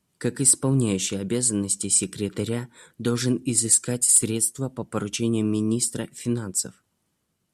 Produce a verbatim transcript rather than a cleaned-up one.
как исполняющий обязанности Секретаря должен изыскать средства по поручению министра финансов.